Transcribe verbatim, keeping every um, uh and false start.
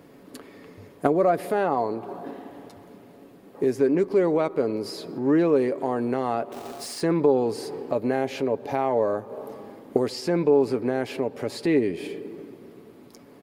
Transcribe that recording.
And what I found is that nuclear weapons really are not symbols of national power or symbols of national prestige.